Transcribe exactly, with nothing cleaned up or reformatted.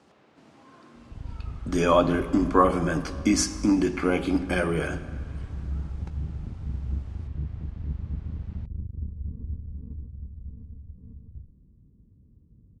The other improvement is in the trekking area.